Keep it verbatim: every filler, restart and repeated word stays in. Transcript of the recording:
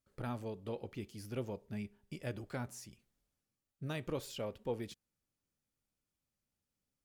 prawo do opieki zdrowotnej i edukacji. Najprostsza odpowiedź